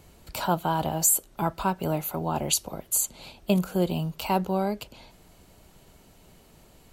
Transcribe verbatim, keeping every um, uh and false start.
Calvados are popular for water sports, including Cabourg,